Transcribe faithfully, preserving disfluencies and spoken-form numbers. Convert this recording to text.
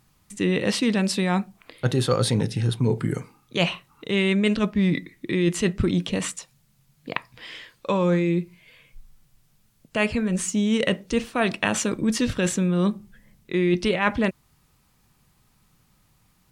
asylansøgere. Og det er så også en af de her små byer? Ja, øh, mindre by øh, tæt på Ikast. Ja. Og øh, der kan man sige, at det folk er så utilfredse med, øh, det er blandt